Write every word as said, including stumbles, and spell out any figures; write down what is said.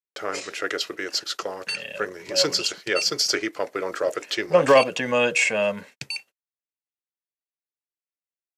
time, which I guess would be at six o'clock. Yeah, bring the heat. Since it's a, yeah, since it's a heat pump, we don't drop it too much. Don't drop it too much. Um,